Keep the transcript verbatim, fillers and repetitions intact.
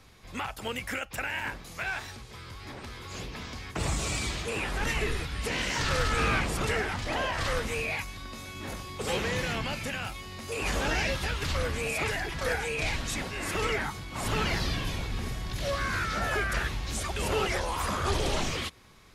まともに食らったな。おめえら待ってな。そりゃ